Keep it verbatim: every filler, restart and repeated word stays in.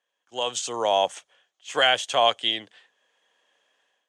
Gloves are off. Trash talking.